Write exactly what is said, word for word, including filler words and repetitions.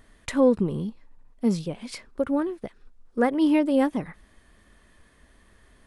told me, as yet, but one of them. Let me hear the other.